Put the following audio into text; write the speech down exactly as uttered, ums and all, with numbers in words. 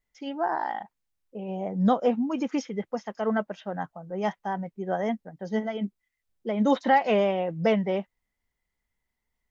eh, no, es muy difícil después sacar a una persona cuando ya está metido adentro. Entonces la, la industria eh, vende